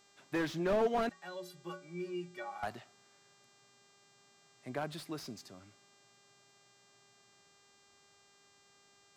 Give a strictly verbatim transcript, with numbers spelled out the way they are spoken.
There's no one else but me, God. And God just listens to him.